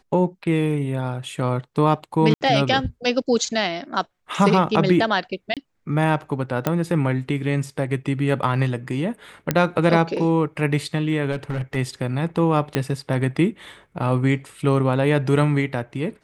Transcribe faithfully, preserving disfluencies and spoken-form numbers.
Okay, या sure. तो आपको मिलता है क्या? मतलब, मेरे को पूछना है हाँ आपसे हाँ, कि अभी मिलता मार्केट में। मैं आपको बताता हूँ। जैसे मल्टीग्रेन स्पैगेटी भी अब आने लग गई है। बट अगर ओके। आपको ट्रेडिशनली अगर थोड़ा टेस्ट करना है तो आप जैसे स्पैगेटी वीट फ्लोर वाला या दुरम वीट आती है,